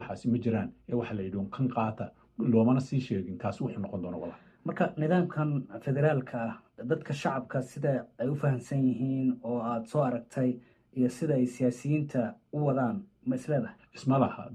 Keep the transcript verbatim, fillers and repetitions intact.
waxaasi ma jiraan ee waxa la yidhi kan qaata loomana sii sheegin kaas wuxuu noqon doona walaal marka nidaamkan federaalka dadka shacabka sida ay u fahansan yihiin oo aad soo aragtay iyo sida ay siyaasiyiinta u wadaan ma isleedahay isma laha